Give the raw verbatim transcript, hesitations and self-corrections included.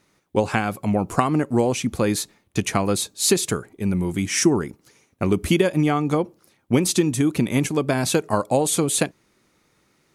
will have a more prominent role. She plays T'Challa's sister in the movie, Shuri. Now, Lupita Nyong'o, Winston Duke, and Angela Bassett are also set